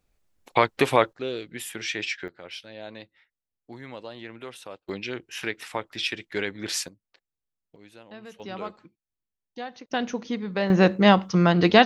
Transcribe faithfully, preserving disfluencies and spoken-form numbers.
Farklı farklı bir sürü şey çıkıyor karşına. Yani uyumadan yirmi dört saat boyunca sürekli farklı içerik görebilirsin. O yüzden onun Evet ya sonunda bak, gerçekten çok iyi bir benzetme yaptım bence.